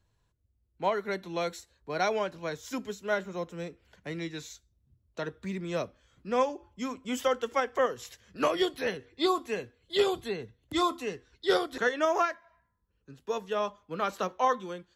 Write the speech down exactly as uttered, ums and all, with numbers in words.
Mario Kart Deluxe, but I wanted to play Super Smash Bros. Ultimate, and you just started beating me up. No, you you start the fight first. No, you did. You did. You did. You did. You did. Okay, you know what? Since both of y'all will not stop arguing,